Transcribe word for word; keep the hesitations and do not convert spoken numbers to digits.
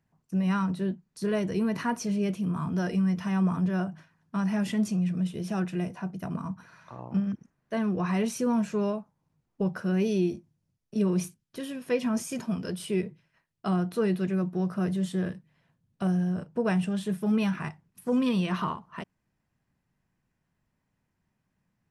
怎么样，就之类的。因为他其实也挺忙的，因为他要忙着啊，他要申请什么学校之类，他比较忙。哦，嗯，但是我还是希望说，我可以有就是非常系统的去呃做一做这个播客，就是呃不管说是封面还封面也好，还